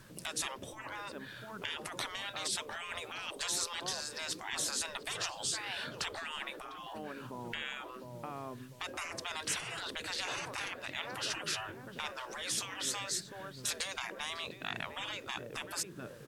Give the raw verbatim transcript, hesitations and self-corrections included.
It's important, it's important uh, for communities to grow and evolve just as much as it is for us as individuals right. to grow and evolve. Um, um, but that's been a challenge because you have to have the infrastructure and the resources to do that. I mean, uh, really, the, the